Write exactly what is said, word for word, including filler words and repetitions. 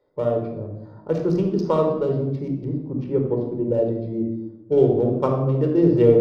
Claro, claro. Acho que o simples fato da gente discutir a possibilidade de, pô, vamos parar no meio do deserto.